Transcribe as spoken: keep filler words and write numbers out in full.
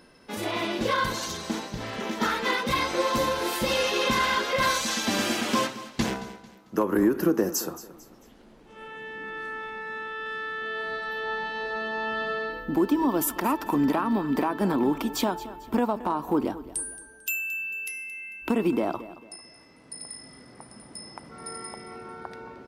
Dobro jutro, deco. Budimo vas kratkom dramom Dragana Lukića Prva pahulja. Prvi deo.